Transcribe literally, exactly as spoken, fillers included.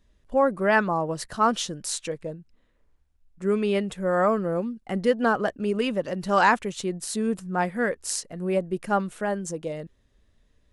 Poor Grandma was conscience-stricken, drew me into her own room, and did not let me leave it until after she had soothed my hurts and we had become friends again.